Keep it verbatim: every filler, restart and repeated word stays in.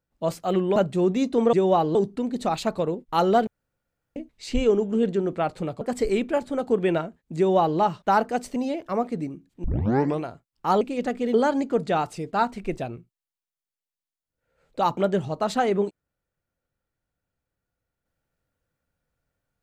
ওয়াসআলুল্লাহ, যদি তোমরা যে আল্লাহ উত্তম কিছু আশা করো, আল্লাহর সেই অনুগ্রহের জন্য প্রার্থনা করো। কাছে এই প্রার্থনা করবে না যে ও আল্লাহ তার কাছ থেকে নিয়ে আমাকে দিন, না, আল্লাহকে এটাকে আল্লাহর নিকট যা আছে তা থেকে চান। তো আপনাদের হতাশা এবং